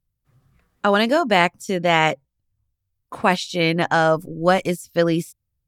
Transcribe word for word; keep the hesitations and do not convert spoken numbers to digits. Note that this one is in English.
I want to go back to that question of what is Philly's